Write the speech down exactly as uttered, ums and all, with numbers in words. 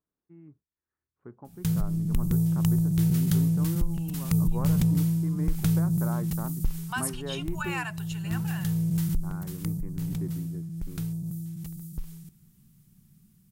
E foi complicado, me deu uma dor de cabeça terrível, então eu agora assim eu fiquei meio com o pé atrás, sabe. Mas Mas que e aí tipo tem era, tu te lembra? Ah, eu não entendo de bebida, assim.